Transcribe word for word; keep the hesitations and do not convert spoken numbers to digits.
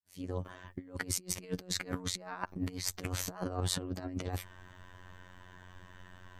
Lo que sí es cierto es que Rusia ha destrozado absolutamente la